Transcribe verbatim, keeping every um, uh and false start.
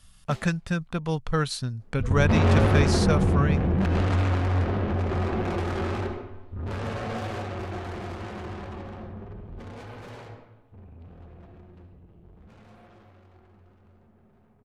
A contemptible person, but ready to face suffering.